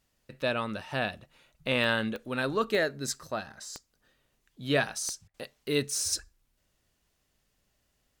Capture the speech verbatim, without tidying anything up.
hit that on the head. And when I look at this class, yes, it's